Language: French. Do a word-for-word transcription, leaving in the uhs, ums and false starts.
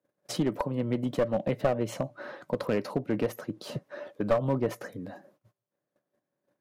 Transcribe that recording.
Voici le premier médicament effervescent contre les troubles gastriques, le normogastril.